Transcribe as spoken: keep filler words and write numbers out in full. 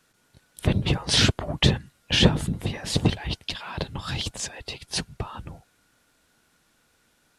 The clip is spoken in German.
Wenn wir uns sputen, schaffen wir es vielleicht gerade noch rechtzeitig zum Bahnhof.